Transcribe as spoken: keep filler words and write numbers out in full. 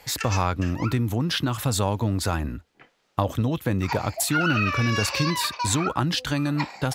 Missbehagen und dem Wunsch nach Versorgung sein. Auch notwendige Aktionen können das Kind so anstrengen, dass